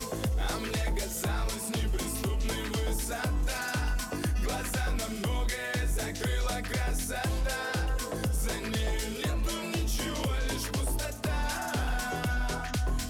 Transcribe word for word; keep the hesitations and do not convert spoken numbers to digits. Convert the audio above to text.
А мне казалось неприступной высота. Глаза на многое закрыла красота. За нею нету ничего, лишь пустота.